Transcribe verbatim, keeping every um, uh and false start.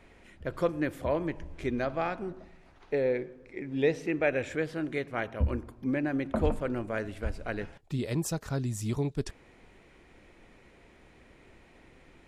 Da kommt eine Frau mit Kinderwagen, äh, lässt ihn bei der Schwester und geht weiter. Und Männer mit Koffern und weiß ich was alle. Die Entsakralisierung betrifft